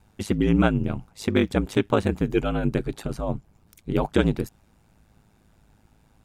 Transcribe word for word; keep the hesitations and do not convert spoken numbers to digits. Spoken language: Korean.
십일만 명, 십일 점 칠 퍼센트 늘어나는 데 그쳐서 역전이 됐습니다.